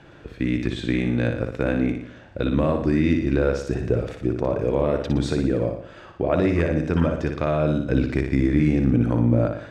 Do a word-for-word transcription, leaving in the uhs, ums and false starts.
في تشرين الثاني الماضي إلى استهداف بطائرات مسيرة، وعليه أن تم اعتقال الكثيرين منهم